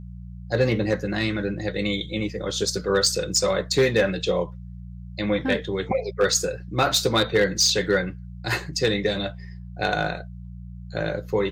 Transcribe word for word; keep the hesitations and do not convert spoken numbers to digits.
I didn't even have the name. I didn't have any anything. I was just a barista. And so I turned down the job and went back to working as a barista, much to my parents' chagrin, turning down a, uh, a forty